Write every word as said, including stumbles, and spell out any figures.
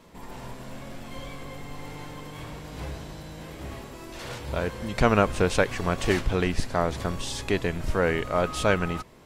So you're coming up to a section where two police cars come skidding through. I had so many